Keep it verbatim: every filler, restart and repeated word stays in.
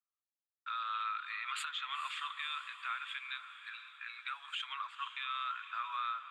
آه مثلا شمال افريقيا، انت عارف ان ال- ال- الجو في شمال افريقيا، الهواء